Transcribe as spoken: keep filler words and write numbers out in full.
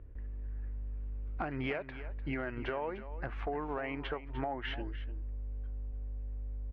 and yet you enjoy a full range of motion.